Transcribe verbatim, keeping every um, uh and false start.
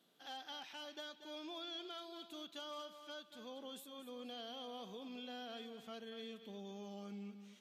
أحدكم الموت توفته رسلنا وهم لا يفرطون